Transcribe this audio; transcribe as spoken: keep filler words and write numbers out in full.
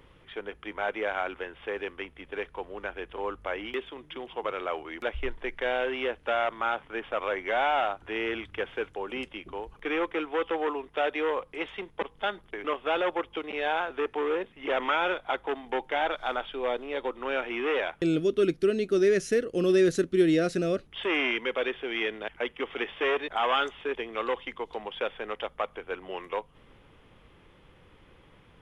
elecciones primarias al vencer en veintitrés comunas de todo el país. Es un triunfo para la U D I. La gente cada día está más desarraigada del quehacer político. Creo que el voto voluntario es importante. Nos da la oportunidad de poder llamar a convocar a la ciudadanía con nuevas ideas. ¿El voto electrónico debe ser o no debe ser prioridad, senador? Sí, me parece bien. Hay que ofrecer avances tecnológicos como se hace en otras partes del mundo.